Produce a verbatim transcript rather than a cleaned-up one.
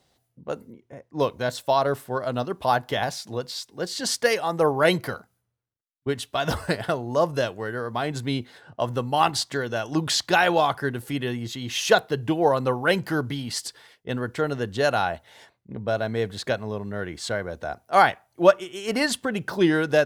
but look, that's fodder for another podcast. Let's let's just stay on the rancor, which, by the way, I love that word. It reminds me of the monster that Luke Skywalker defeated. He, he shut the door on the rancor beast in Return of the Jedi. But I may have just gotten a little nerdy. Sorry about that. All right. Well, it is pretty clear that